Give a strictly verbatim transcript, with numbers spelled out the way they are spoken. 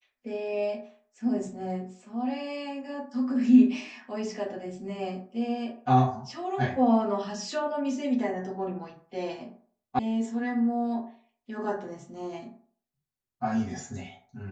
で、そうですね、それが特に美味しかったですね。で、あ、小籠はい。包の発祥の店みたいなところにも行って、で、それも良かったですね。あ、いいですね。